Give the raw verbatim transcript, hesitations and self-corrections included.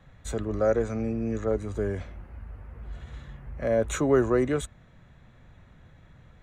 celulares ni radios de uh, two-way radios.